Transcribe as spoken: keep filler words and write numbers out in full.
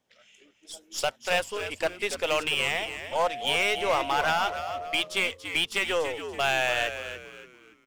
सत्रह सौ इकतीस कॉलोनी है। और ये जो हमारा पीछे पीछे जो